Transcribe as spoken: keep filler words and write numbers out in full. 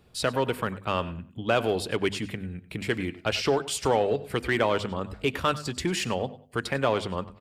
several different um, levels at which you can contribute. A short stroll for three dollars a month, a constitutional for ten dollars a month,